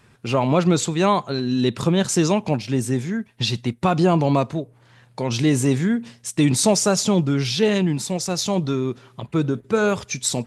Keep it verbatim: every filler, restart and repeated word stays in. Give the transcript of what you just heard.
Genre, moi, je me souviens, les premières saisons, quand je les ai vues, j'étais pas bien dans ma peau. Quand je les ai vues, c'était une sensation de gêne, une sensation de, un peu de peur. Tu te sens